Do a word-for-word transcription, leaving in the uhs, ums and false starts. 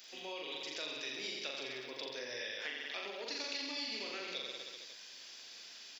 モールウッディタウン店に行ったということで、はい、あのお出かけ前には何か